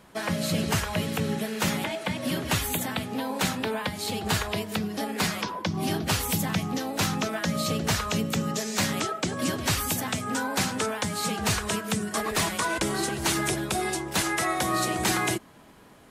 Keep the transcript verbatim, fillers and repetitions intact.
Shake my way through the night. You be tight, no wonder I shake my way through the night. You be tight, no wonder I shake my way through the night. You be tight, no wonder I shake my way through the night. Shake my way, shake my way.